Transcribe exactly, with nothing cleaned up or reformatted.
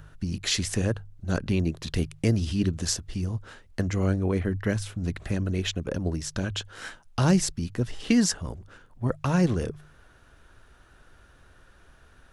"Speak," she said, not deigning to take any heed of this appeal, and drawing away her dress from the contamination of Emily's touch. "I speak of his home, where I live."